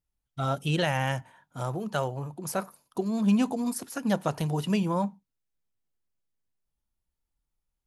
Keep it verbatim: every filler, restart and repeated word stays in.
Ờ, ý là ờ, Vũng Tàu cũng sắp cũng hình như cũng sắp sát nhập vào thành phố Hồ Chí Minh đúng không?